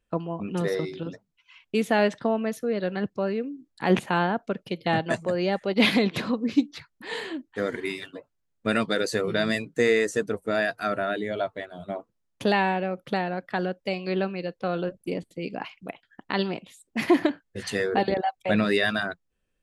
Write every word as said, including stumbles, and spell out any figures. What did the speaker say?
como nosotros. Increíble. ¿Y sabes cómo me subieron al podium? Alzada, porque ya no podía apoyar el tobillo. Qué horrible. Bueno, pero Sí. seguramente ese trofeo ha- habrá valido la pena, ¿no? Claro, claro, acá lo tengo y lo miro todos los días y digo, ay, bueno, al menos Qué chévere. valió la Bueno, pena. Diana,